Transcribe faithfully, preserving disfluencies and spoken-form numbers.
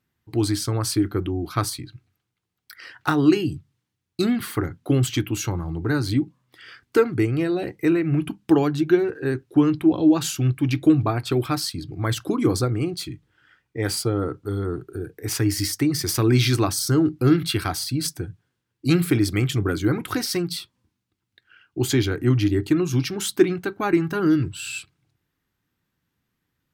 posição acerca do racismo. A lei infraconstitucional no Brasil também ela, ela é muito pródiga é, quanto ao assunto de combate ao racismo. Mas, curiosamente, essa, uh, essa existência, essa legislação antirracista, infelizmente no Brasil, é muito recente. Ou seja, eu diria que nos últimos trinta, quarenta anos.